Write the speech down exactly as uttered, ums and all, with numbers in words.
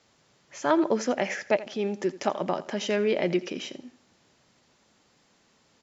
some also expect him to talk about tertiary education